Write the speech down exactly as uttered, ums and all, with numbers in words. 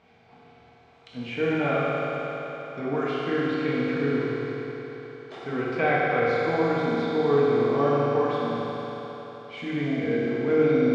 And sure enough, their worst fears came true. They were attacked by scores and scores of armed horsemen, shooting at the women